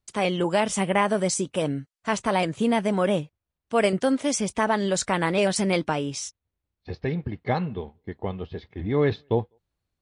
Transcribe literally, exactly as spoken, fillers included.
hasta el lugar sagrado de Siquem, hasta la encina de Moré. Por entonces estaban los cananeos en el país. Se está implicando que cuando se escribió esto,